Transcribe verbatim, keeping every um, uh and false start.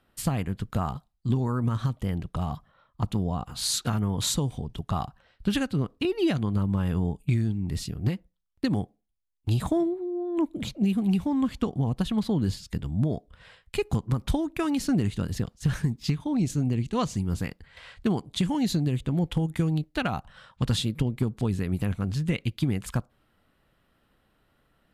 スタイルとか、ローアマンハッテンとか、あとは、あの、ソーホとか、どちらかというとエリアの名前を言うんですよね。でも、日本の、日本、日本の人、まあ私もそうですけども、結構、まあ東京に住んでる人はですよ。地方に住んでる人はすいません。でも、地方に住んでる人も東京に行ったら、私東京っぽいぜ、みたいな感じで駅名使って、